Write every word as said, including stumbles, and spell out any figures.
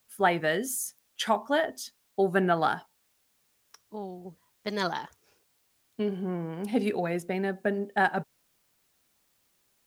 flavors, chocolate or vanilla? Oh, vanilla. Mm-hmm. Have you always been a, ban- uh, a